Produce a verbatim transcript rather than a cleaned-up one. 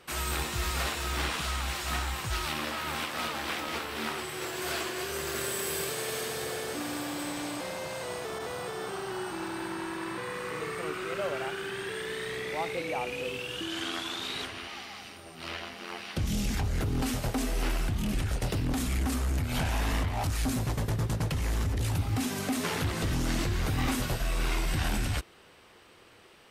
Ora o anche gli alberi.